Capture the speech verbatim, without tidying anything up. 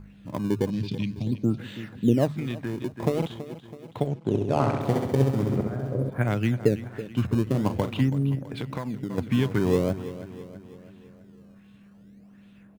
om det går med sin fremtid. Men også et, et kort, kort, ja, kort, her er Riga. Du spillede sammen med Joaquin, så kom det med fire perioder.